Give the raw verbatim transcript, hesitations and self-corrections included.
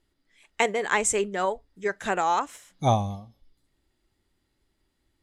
and then I say, no, you're cut off. Uh,